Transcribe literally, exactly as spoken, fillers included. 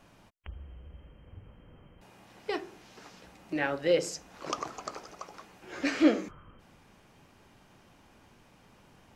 Yeah. Now this.